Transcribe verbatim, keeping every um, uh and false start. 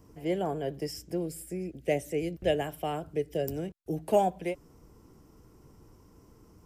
Ville, on a décidé aussi d'essayer de la faire bétonner au complet.